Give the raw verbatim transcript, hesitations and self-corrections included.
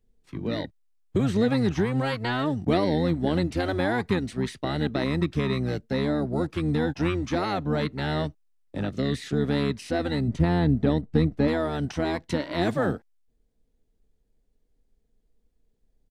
if you will. Who's living the dream right now? Well, only one in ten Americans responded by indicating that they are working their dream job right now. And of those surveyed, seven in ten don't think they are on track to ever